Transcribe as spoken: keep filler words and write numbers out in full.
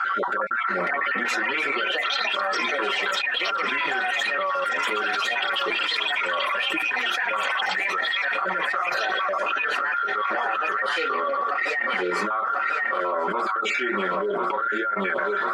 знак возвращения, покаяния